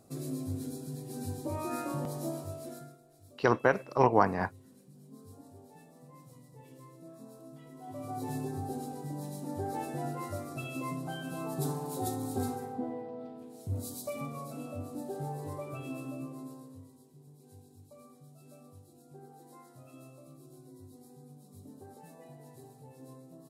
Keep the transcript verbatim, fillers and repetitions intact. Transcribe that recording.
Qui el perd, el guanya.